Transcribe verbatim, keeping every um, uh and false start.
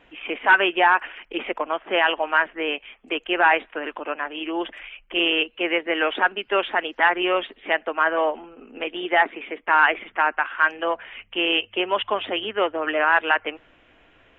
y se sabe ya y se conoce algo más de, de qué va esto del coronavirus, que, que desde los ámbitos sanitarios se han tomado medidas y se está, se está atajando, que, que hemos conseguido doblegar la temperatura